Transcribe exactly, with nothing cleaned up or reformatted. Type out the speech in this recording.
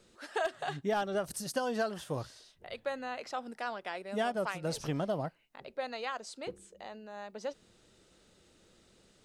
Ja, nou, stel jezelf eens voor. Ja, ik, ben, uh, ik zal van de camera kijken. Ja, dat, dat is prima, dat mag. Ja, ik ben uh, Jade Smit en uh, ik ben zes...